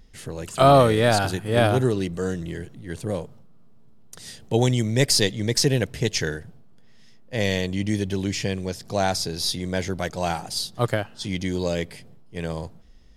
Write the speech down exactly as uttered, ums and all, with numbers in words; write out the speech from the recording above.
for like three oh, days. Oh, yeah, because it yeah. will literally burn your, your throat. But when you mix it, you mix it in a pitcher, and you do the dilution with glasses, so you measure by glass. Okay. So you do like, you know,